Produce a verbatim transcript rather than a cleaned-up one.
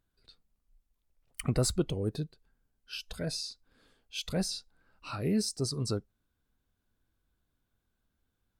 Und das bedeutet Stress. Stress heißt, dass unser